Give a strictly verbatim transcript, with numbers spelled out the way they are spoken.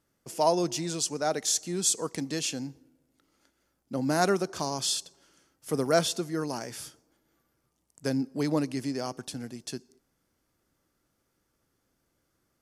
to follow Jesus without excuse or condition, no matter the cost, for the rest of your life, then we want to give you the opportunity to